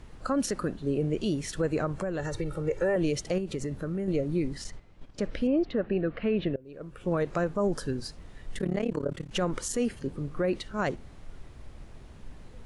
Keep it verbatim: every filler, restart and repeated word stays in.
Consequently, in the East, where the umbrella has been from the earliest ages in familiar use, it appears to have been occasionally employed by vaulters, to enable them to jump safely from great height.